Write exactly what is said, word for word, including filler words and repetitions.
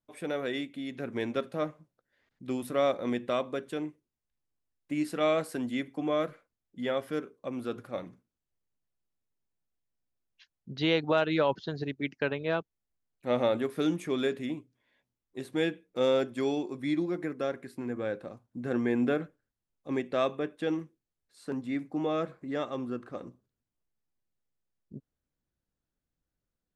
Option है भाई कि धर्मेंद्र था, दूसरा अमिताभ बच्चन, तीसरा संजीव कुमार, या फिर अमजद खान। जी एक बार ये ऑप्शंस रिपीट करेंगे आप? हाँ हाँ, जो फिल्म शोले थी, इसमें अ, जो वीरू का किरदार किसने निभाया था? धर्मेंद्र, अमिताभ बच्चन, संजीव कुमार, या अमजद खान।